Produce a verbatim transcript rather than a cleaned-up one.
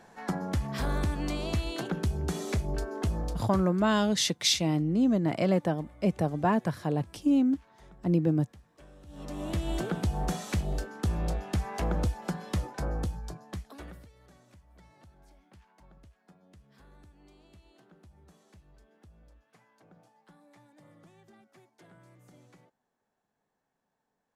נכון לומר שכשאני מנהלת את ארבעת החלקים, אני במת...